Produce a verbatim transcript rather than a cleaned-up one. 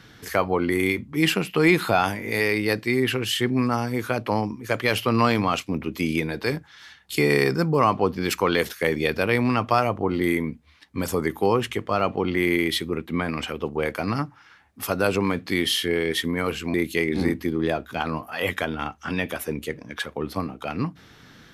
Πολύ. Ίσως το είχα, ε, γιατί ίσως ήμουνα, είχα, το, είχα πιάσει το νόημα, ας πούμε, του τι γίνεται και δεν μπορώ να πω ότι δυσκολεύτηκα ιδιαίτερα. Ήμουνα πάρα πολύ μεθοδικός και πάρα πολύ συγκροτημένος σε αυτό που έκανα. Φαντάζομαι τις ε, σημειώσεις μου και έχεις δει τι δουλειά κάνω, έκανα ανέκαθεν και εξακολουθώ να κάνω.